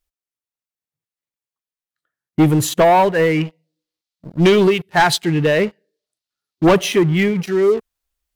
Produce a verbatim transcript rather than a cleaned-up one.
You've installed a new lead pastor today. What should you, Drew,